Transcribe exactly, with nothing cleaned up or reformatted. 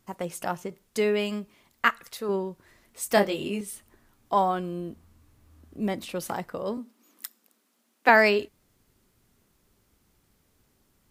have they started doing actual studies on menstrual cycle. Very